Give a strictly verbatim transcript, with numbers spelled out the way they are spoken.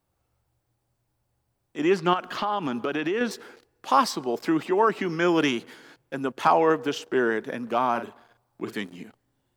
It is not common, but it is possible through your humility and the power of the Spirit and God within you.